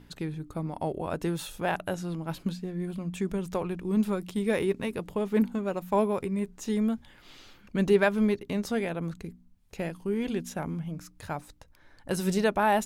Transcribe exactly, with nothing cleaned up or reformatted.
Måske hvis vi kommer over, og det er jo svært, altså som Rasmus siger, vi er jo sådan nogle typer, der står lidt udenfor og kigger ind, ikke, og prøver at finde ud af, hvad der foregår inde i teamet. Men det er i hvert fald mit indtryk, at der måske kan ryge lidt sammenhængskraft. Altså fordi der bare er